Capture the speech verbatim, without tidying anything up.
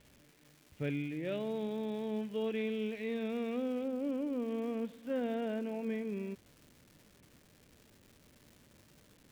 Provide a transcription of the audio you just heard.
فلينظر الإنسان مما